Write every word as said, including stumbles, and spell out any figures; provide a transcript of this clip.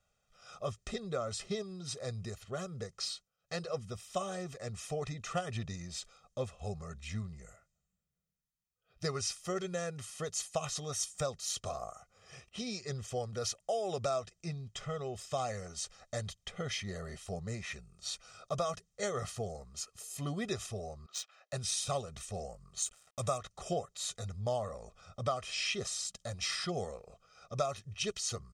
of Pindar's hymns and dithyrambics, and of the five and forty tragedies of Homer Junior There was Ferdinand Fritz Fossilis Feldspar. He informed us all about internal fires and tertiary formations, about aeriforms, fluidiforms, and solid forms, about quartz and marl, about schist and schorl, about gypsum